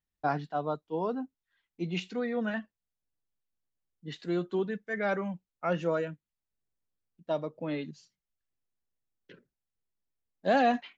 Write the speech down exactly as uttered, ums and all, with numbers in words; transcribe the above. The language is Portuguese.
tarde estava toda e destruiu, né? Destruiu tudo e pegaram a joia que estava com eles. É, é.